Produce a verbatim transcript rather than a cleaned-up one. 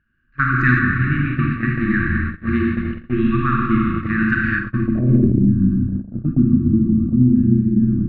ทางเจนที่นี่มีตัวใช้ตัวอย่างวันนี้กลัวว่าบางทีแทนจะแพ้